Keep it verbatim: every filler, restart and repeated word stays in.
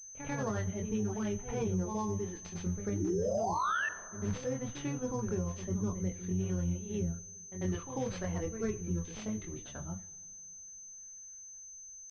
Caroline had been away paying a long visit to some friends in the north, and so the two little girls had not met for nearly a year, and of course they had a great deal to say to each other.